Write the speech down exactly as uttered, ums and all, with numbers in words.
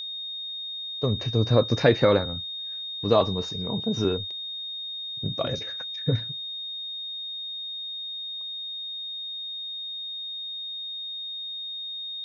都都都都太漂亮了，不知道怎么形容，但是明白的。